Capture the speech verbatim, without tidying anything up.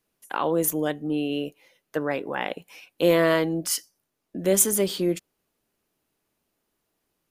always led me the right way. And this is a huge